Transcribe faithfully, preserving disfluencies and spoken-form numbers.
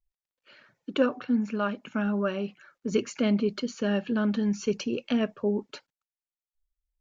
The Docklands Light Railway was extended to serve London City Airport.